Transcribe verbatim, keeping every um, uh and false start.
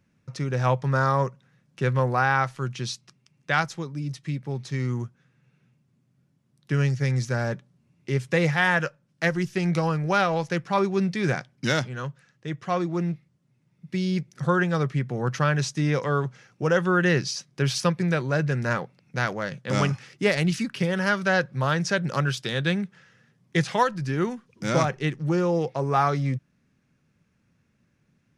to to help them out, give them a laugh, or just that's what leads people to doing things that if they had everything going well, they probably wouldn't do that. Yeah. You know, they probably wouldn't be hurting other people or trying to steal or whatever it is. There's something that led them that that way. And yeah. when yeah, and if you can have that mindset and understanding, it's hard to do, yeah. but it will allow you